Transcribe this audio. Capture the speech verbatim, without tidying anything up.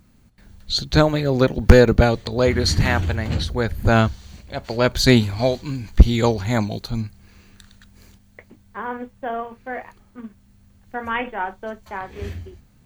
So tell me a little bit about the latest happenings with uh, epilepsy, Halton, Peel, Hamilton. Um, so for for my job, so it's Saturday,